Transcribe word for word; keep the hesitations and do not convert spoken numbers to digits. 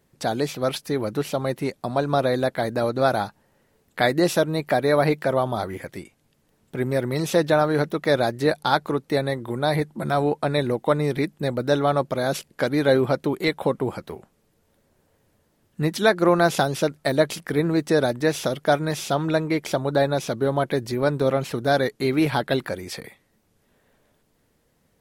ચાલીસ વર્ષથી વધુ સમયથી અમલમાં રહેલા કાયદાઓ દ્વારા કાયદેસરની કાર્યવાહી કરવામાં આવી હતી. પ્રીમિયર મિલ્સે જણાવ્યું હતું કે રાજ્ય આ કૃત્યને ગુનાહિત બનાવવું અને લોકોની રીતને બદલવાનો પ્રયાસ કરી રહ્યું હતું એ ખોટું હતું. નીચલા ગૃહના સાંસદ એલેક્સ ગ્રીનવિચે રાજ્ય સરકારને સમલૈંગિક સમુદાયના સભ્યો માટે જીવન ધોરણ સુધારે એવી હાકલ કરી છે.